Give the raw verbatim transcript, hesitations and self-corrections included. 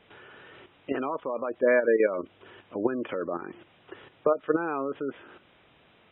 And also I'd like to add a, uh, a wind turbine. But for now, this is